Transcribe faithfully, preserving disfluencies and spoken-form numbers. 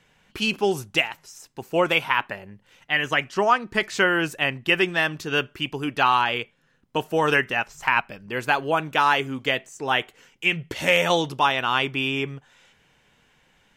people's deaths before they happen, and is like drawing pictures and giving them to the people who die before their deaths happen. There's that one guy who gets like impaled by an I-beam.